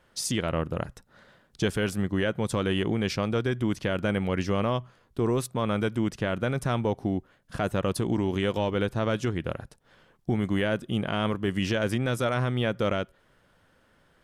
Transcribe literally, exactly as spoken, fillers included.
سی قرار دارد. جفرز میگوید مطالعه او نشان داده دود کردن ماریجوانا درست مانند دود کردن تنباکو خطرات عروقی قابل توجهی دارد. او میگوید این امر به ویژه از این نظر اهمیت دارد